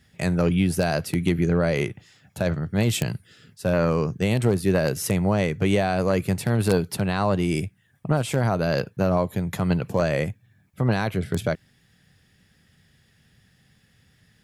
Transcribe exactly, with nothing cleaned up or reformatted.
and they'll use that to give you the right type of information. So the Androids do that the same way. But yeah, like in terms of tonality, I'm not sure how that, that all can come into play from an actor's perspective.